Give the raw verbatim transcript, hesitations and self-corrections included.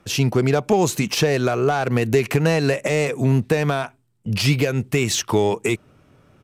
cinquemila posti, c'è l'allarme del C N E L, è un tema gigantesco e